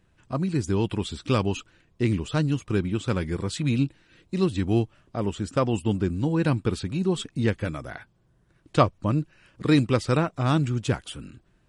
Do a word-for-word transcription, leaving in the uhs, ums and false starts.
a miles de otros esclavos en los años previos a la Guerra Civil y los llevó a los estados donde no eran perseguidos y a Canadá. Tubman reemplazará a Andrew Jackson.